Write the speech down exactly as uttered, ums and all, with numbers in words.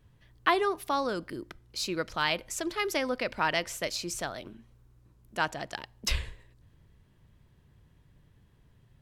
I don't follow Goop, she replied. Sometimes I look at products that she's selling. Dot, dot, dot.